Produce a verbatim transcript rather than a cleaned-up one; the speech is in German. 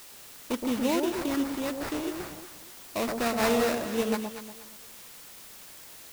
Episode vierundvierzig aus der Reihe Wir machen